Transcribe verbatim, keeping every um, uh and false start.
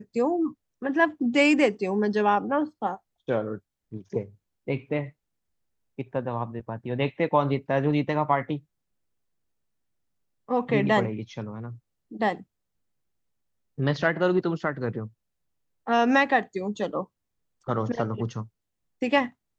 देती हूँ, मतलब दे ही देती हूँ मैं जवाब ना उसका। चलो ठीक है, देखते हैं कितना जवाब दे पाती हो, देखते हैं कौन जीतता है, जो जीतेगा पार्टी ओके देनी डन पड़ेगी। चलो है ना, डन। मैं स्टार्ट करूँगी तुम स्टार्ट कर रही हो? मैं करती हूँ, चलो करो, मैं चलो पूछो। ठीक है।